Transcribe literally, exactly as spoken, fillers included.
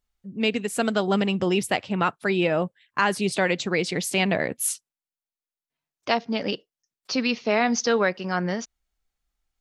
maybe the, some of the limiting beliefs that came up for you as you started to raise your standards? Definitely. To be fair, I'm still working on this.